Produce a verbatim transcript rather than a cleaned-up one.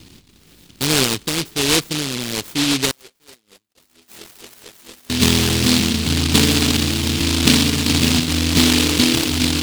Anyway, thanks for listening, and I'll see you guys.